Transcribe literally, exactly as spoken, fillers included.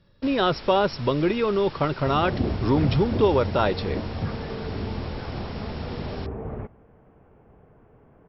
ની આસપાસ બંગડીઓનો ખણખણાટ રૂમઝૂમતો વર્તાય છે.